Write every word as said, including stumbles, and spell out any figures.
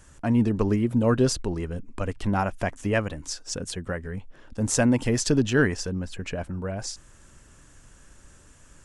"I neither believe nor disbelieve it, but it cannot affect the evidence," said Sir Gregory. "Then send the case to the jury," said Mister Chaffanbrass.